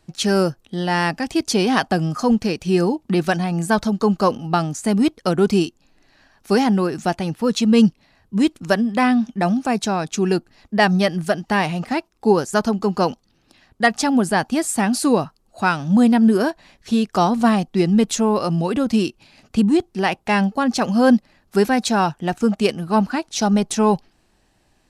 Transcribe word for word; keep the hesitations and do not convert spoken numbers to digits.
Chờ là các thiết chế hạ tầng không thể thiếu để vận hành giao thông công cộng bằng xe buýt ở đô thị. Với Hà Nội và Thành phố Hồ Chí Minh, buýt vẫn đang đóng vai trò chủ lực đảm nhận vận tải hành khách của giao thông công cộng. Đặt trong một giả thiết sáng sủa, khoảng mười năm nữa, khi có vài tuyến metro ở mỗi đô thị, thì buýt lại càng quan trọng hơn với vai trò là phương tiện gom khách cho metro.